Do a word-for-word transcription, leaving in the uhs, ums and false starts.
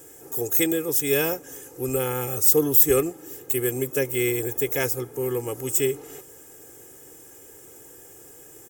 con generosidad una solución que permita que en este caso el pueblo mapuche